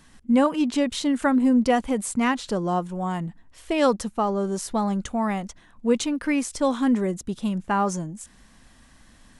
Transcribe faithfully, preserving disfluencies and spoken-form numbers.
No Egyptian from whom death had snatched a loved one failed to follow the swelling torrent, which increased till hundreds became thousands.